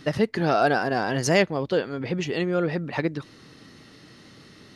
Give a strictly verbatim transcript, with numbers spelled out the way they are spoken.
على فكره انا انا انا زيك، ما, بطيق ما بحبش الانمي ولا بحب الحاجات دي